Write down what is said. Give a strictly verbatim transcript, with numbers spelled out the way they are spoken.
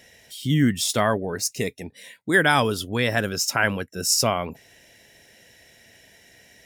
huge Star Wars kick, and Weird Al was way ahead of his time with this song.